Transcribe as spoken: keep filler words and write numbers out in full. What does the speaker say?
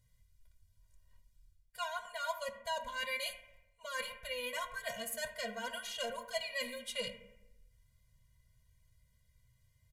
કામના વધતા ભારણે મારી પ્રેરણા પર અસર કરવાનું શરૂ કરી રહ્યું છે.